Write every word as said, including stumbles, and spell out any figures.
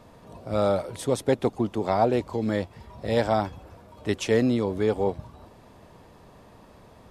eh, il suo aspetto culturale come era decenni, ovvero